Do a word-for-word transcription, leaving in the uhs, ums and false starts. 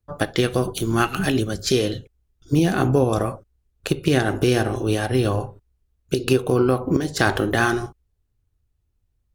pa tiko i mwaka alip acel mia aboro ki pyera abiro wiya aryo pi giko lok me cato dano.